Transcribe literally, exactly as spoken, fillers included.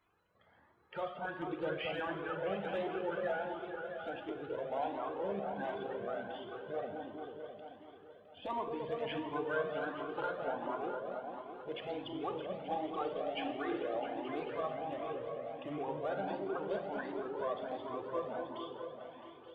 Customers will begin sharing their own trade forecasts, such that would align our own capacity ranks accordingly. Some of these initial programs are at the platform level, which means once we finalize initial radio and make up can more readily proliferate across multiple programs.